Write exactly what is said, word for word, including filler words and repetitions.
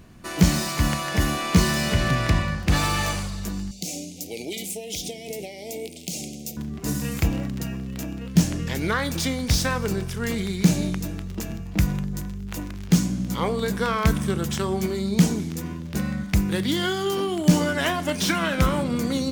When we first started out in nineteen seventy-three, only God could have told me that you would ever turn on me.